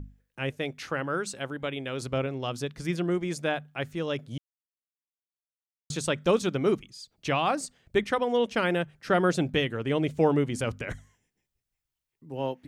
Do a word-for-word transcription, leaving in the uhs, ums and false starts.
I think Tremors, everybody knows about it and loves it because these are movies that I feel like you, it's just like those are the movies. Jaws, Big Trouble in Little China, Tremors, and Big are the only four movies out there. Well,